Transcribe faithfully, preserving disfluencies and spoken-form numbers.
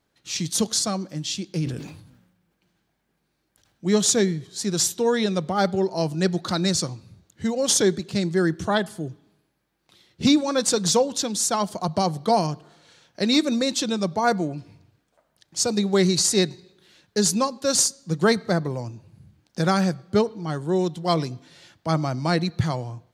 She took some and she ate it. We also see the story in the Bible of Nebuchadnezzar, who also became very prideful. He wanted to exalt himself above God. And he even mentioned in the Bible something where he said, "Is not this the great Babylon that I have built my royal dwelling by my mighty power?